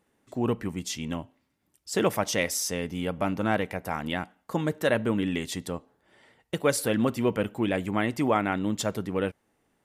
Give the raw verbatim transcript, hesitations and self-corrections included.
sicuro più vicino. Se lo facesse di abbandonare Catania, commetterebbe un illecito. E questo è il motivo per cui la Humanity One ha annunciato di voler